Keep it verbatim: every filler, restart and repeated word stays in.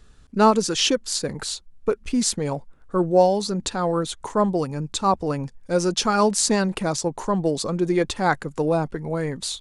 Not as a ship sinks, but piecemeal, her walls and towers crumbling and toppling as a child's sandcastle crumbles under the attack of the lapping waves.